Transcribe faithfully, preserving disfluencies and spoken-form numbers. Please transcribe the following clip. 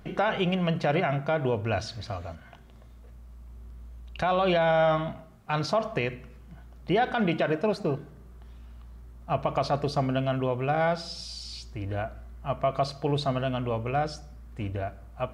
Kita ingin mencari angka dua belas misalkan. Kalau yang unsorted, dia akan dicari terus tuh. Apakah satu sama dengan dua belas? Tidak. Apakah sepuluh sama dengan dua belas? Tidak.